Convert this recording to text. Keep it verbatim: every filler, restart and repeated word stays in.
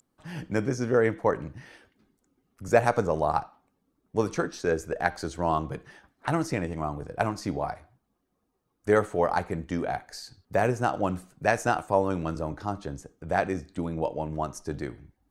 Now, this is very important because that happens a lot. Well, the church says that X is wrong, but I don't see anything wrong with it. I don't see Y. Therefore, I can do X. That is not one, that's not following one's own conscience. That is doing what one wants to do.